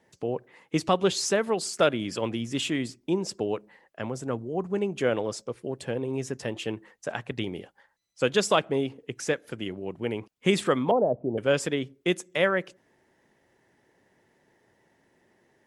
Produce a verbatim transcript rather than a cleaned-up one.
sport. He's published several studies on these issues in sport and was an award-winning journalist before turning his attention to academia. So just like me, except for the award-winning. He's from Monash University. It's Eric.